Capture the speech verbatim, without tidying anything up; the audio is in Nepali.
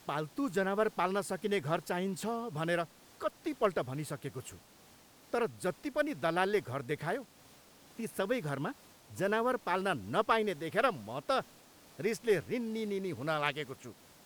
पाल्तु जनावर पाल्न सकिने घर चाहिन्छ भनेर कतिपल्ट भनिसकेको छु, तर जति पनि दलालले घर देखायो ती सबै घरमा जनावर पाल्न नपाइने देखेर म त रिसले रिन्निनिनी हुन लागेको छु।